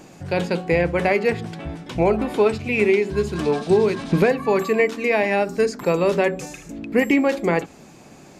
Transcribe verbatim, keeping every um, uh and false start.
कर सकते हैं, but I just want to firstly erase this logo. Well, fortunately I have this color that pretty much matches.